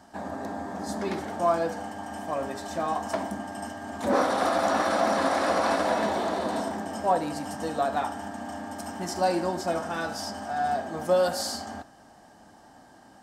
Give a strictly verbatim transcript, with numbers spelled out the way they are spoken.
Speed required, follow this chart. Quite easy to do like that. This lathe also has uh, reverse